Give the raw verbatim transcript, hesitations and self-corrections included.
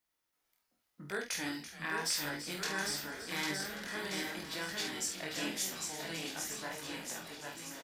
Bertrand asked for an interim and permanent injunctions against the holding of the referendum.